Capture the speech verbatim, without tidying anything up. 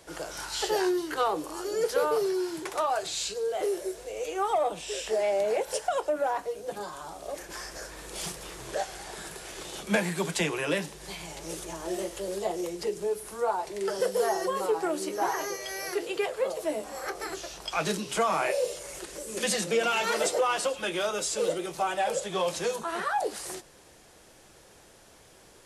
Come on, darling. Oh, Slimy, oh, say, it's all right now. Make a cup of tea, will you, Lynn? There we are, little Lenny. Did we frighten you then? Why have you brought it back? Couldn't you get rid of it? I didn't try. Missus B and I are going to splice up my girl as soon as we can find a house to go to. A house?